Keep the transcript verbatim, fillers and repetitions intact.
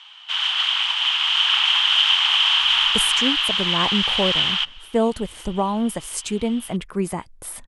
The streets of the Latin Quarter filled with throngs of students and grisettes.